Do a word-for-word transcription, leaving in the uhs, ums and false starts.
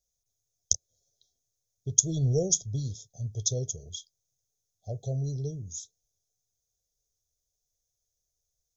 Between roast beef and potatoes, how can we lose?